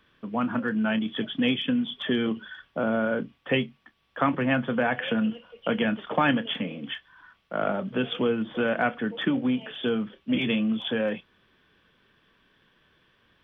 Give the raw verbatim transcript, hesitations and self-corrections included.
the one hundred ninety-six nations to uh, take comprehensive action against climate change. Uh, this was uh, after two weeks of meetings. Uh,